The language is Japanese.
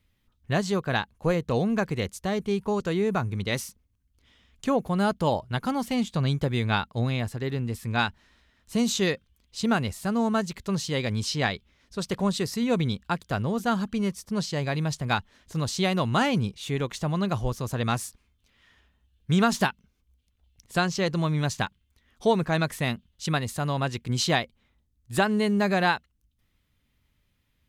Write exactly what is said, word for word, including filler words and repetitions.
ラジオから声と音楽で伝えていこうという番組です。今日この後、中野選手とのインタビューがオンエアされるんですが、先週島根スサノーマジックとの試合がに試合、そして今週水曜日に秋田ノーザンハピネッツとの試合がありましたが、その試合の前に収録したものが放送されます。見ました。さん試合とも見ました。ホーム開幕戦島根スサノーマジックに試合、残念ながら